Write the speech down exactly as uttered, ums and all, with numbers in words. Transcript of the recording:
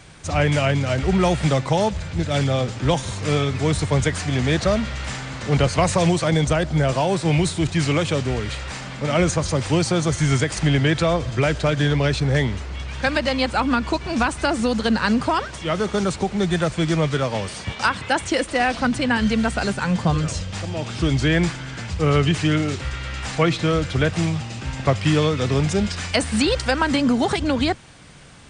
Ein, ein, ein umlaufender Korb mit einer Lochgröße äh, von sechs Millimeter. Und das Wasser muss an den Seiten heraus und muss durch diese Löcher durch. Und alles, was da größer ist als diese sechs Millimeter, bleibt halt in dem Rechen hängen. Können wir denn jetzt auch mal gucken, was da so drin ankommt? Ja, wir können das gucken, wir gehen dafür gehen wir wieder raus. Ach, das hier ist der Container, in dem das alles ankommt. Ja, kann man auch schön sehen, äh, wie viel feuchte Toilettenpapiere da drin sind. Es sieht, wenn man den Geruch ignoriert,